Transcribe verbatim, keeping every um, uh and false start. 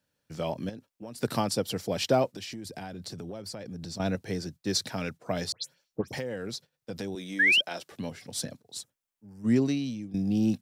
development. Once the concepts are fleshed out, the shoe is added to the website and the designer pays a discounted price for pairs that they will use as promotional samples. Really unique